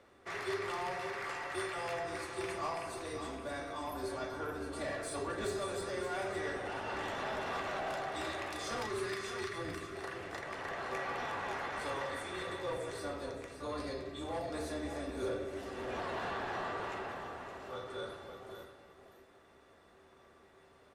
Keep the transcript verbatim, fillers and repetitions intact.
Getting all, getting all these kids off the stage and back on is like herding cats. So we're just going to stay right here. The, the show is actually brief. So if you need to go for something, go ahead. You won't miss anything good. But, uh,